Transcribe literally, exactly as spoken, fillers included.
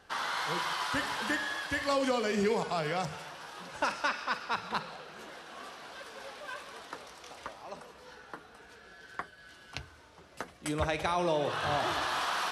激激激嬲咗李曉霞而家。原來係教路。